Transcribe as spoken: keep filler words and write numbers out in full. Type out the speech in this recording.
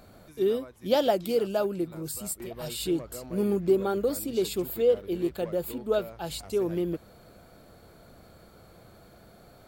Et il y a la guerre là où les grossistes achètent. Nous nous demandons si les chauffeurs et les Kadhafi doivent acheter au même